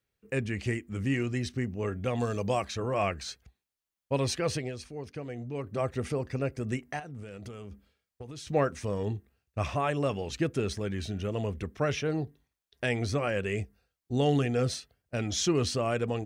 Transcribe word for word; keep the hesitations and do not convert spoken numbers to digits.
educate the view. These people are dumber than a box of rocks. While discussing his forthcoming book, Doctor Phil connected the advent of, well, this smartphone to high levels. Get this, ladies and gentlemen, of depression, anxiety, loneliness, and suicide among